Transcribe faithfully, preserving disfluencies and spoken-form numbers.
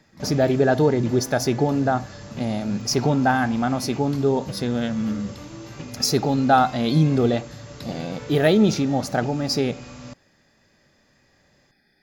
Così da rivelatore di questa seconda, eh, seconda anima, no? Secondo, se, um, seconda eh, indole. Eh, il Raimi ci mostra come se